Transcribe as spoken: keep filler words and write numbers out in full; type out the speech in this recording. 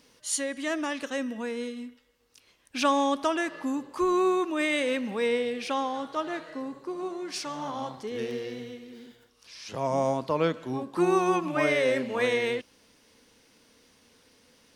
c'est bien malgré moi. J'entends le coucou, moué, moué, j'entends le coucou chanter. J'entends le coucou, moué, moué.